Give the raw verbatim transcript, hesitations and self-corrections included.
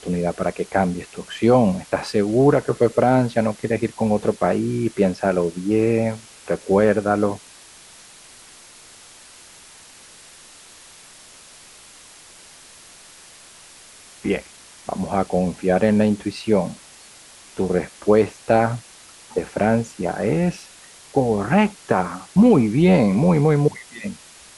oportunidad para que cambies tu opción. ¿Estás segura que fue Francia? ¿No quieres ir con otro país? Piénsalo bien, recuérdalo. Bien, vamos a confiar en la intuición. Tu respuesta de Francia es correcta. Muy bien, muy, muy, muy bien.